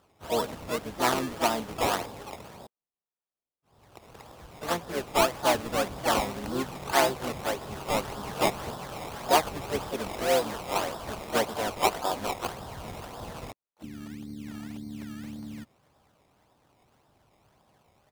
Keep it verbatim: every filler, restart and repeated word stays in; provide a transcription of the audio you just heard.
or for design, design, design. Once you apply side with our design, remove the tiles and the pricing for construction. Watch the picture of build your file, just like we're going to talk about now.